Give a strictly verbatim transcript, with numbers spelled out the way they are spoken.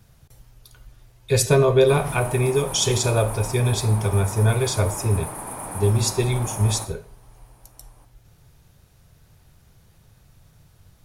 Esta novela ha tenido seis adaptaciones internacionales al cine: The Mysterious Mister